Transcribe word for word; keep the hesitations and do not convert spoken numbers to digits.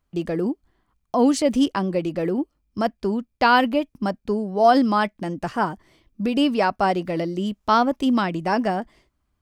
ಅಂಗಡಿಗಳು, ಔಷಧಿ ಅಂಗಡಿಗಳು ಮತ್ತು ಟಾರ್ಗೆಟ್ ಮತ್ತು ವಾಲ್‌ಮಾರ್ಟ್‌ನಂತಹ ಬಿಡಿ ವ್ಯಾಪಾರಿಗಳಲ್ಲಿ ಪಾವತಿ ಮಾಡಿದಾಗ